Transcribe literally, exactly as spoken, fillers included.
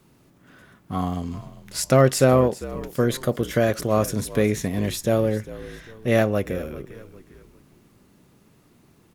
Um, starts out, first couple tracks, Lost in Space and Interstellar. They have like a